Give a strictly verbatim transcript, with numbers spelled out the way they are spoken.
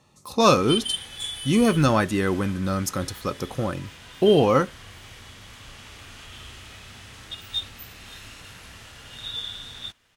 Closed, you have no idea when the gnome's going to flip the coin. Or